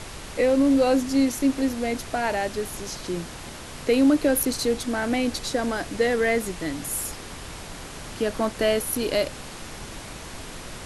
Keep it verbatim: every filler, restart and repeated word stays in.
Eu não gosto de simplesmente parar de assistir. Tem uma que eu assisti ultimamente que chama The Residence, que acontece... É,